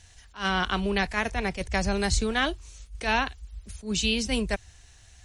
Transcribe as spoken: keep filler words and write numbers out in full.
eh, amb una carta, en aquest cas el Nacional, que fugís d'inter...